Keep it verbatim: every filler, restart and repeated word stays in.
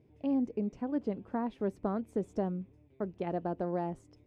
and intelligent crash response system. Forget about the rest.